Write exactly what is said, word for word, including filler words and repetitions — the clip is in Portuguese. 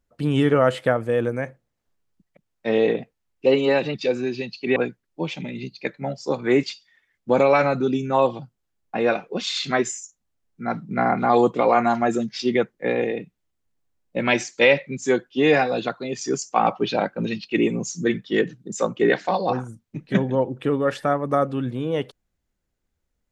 Pinheiro, eu acho que é a velha, né? É, e aí a gente, às vezes a gente queria, poxa, mãe, a gente quer tomar um sorvete, bora lá na Dulim Nova. Aí ela, oxe, mas na, na, na outra lá, na mais antiga, é, é mais perto, não sei o quê. Ela já conhecia os papos, já, quando a gente queria ir nos brinquedos, a gente só não queria falar. Pois, o que eu, go- o que eu gostava da Dulinha é